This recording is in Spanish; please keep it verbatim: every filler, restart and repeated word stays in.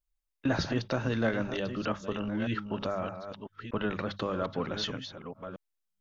Las fiestas de la candidatura fueron muy disputadas por el resto de la población.